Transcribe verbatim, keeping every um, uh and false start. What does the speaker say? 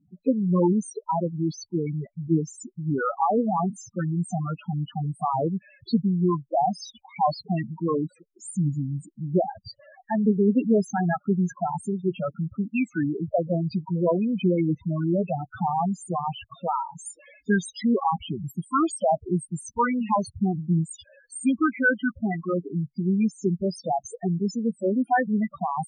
the most out of your spring this year. I want spring and summer twenty twenty-five to be your best houseplant growth seasons yet. And the way that you'll sign up for these classes, which are completely free, is by going to growingjoywithmaria.com slash class. There's two options. The first step is the Spring Houseplant Boost Supercharge Your Plant Growth in three simple steps. And this is a forty-five minute class